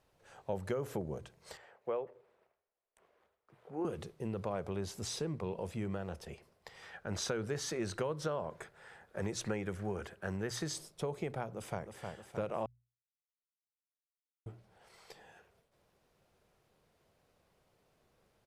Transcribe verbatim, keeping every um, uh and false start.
of gopher wood. Well, wood in the Bible is the symbol of humanity. And so this is God's ark, and it's made of wood. And this is talking about the fact, the fact, the fact that our